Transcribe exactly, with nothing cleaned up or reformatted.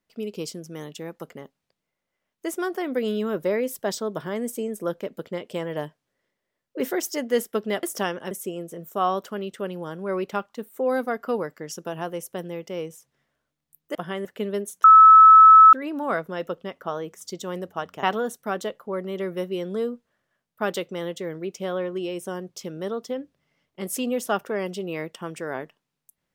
Communications Manager at Booknet. This month I'm bringing you a very special behind-the-scenes look at Booknet Canada. We first did this Booknet this time of scenes in fall twenty twenty-one, where we talked to four of our coworkers about how they spend their days. This behind the convinced three more of my Booknet colleagues to join the podcast. Catalyst Project Coordinator Vivian Liu, Project Manager and Retailer Liaison Tim Middleton, and Senior Software Engineer Tom Gerard.